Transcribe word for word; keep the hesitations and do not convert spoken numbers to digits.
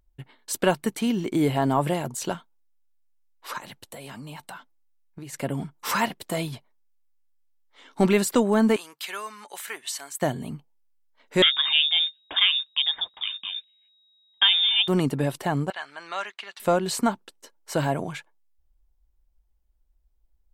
spratt det till i henne av rädsla. Skärp dig, Agneta, viskade hon. Skärp dig! Hon blev stående i en krum och frusen ställning. Hö- hon inte behövt tända den, men mörkret föll snabbt så här års.